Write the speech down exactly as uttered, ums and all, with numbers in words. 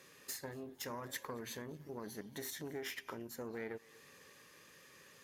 Son George Curzon was a distinguished Conservative.